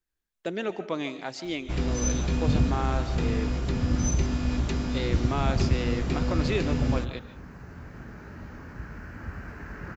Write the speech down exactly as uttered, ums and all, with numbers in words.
También lo ocupan en, así en, en, lo- en las cosas más, eh, eh, más, eh, más conocidas, ¿no? Como el, el-